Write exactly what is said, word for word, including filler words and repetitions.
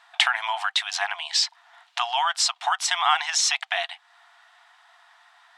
turn him over to his enemies. The Lord supports him on his sickbed.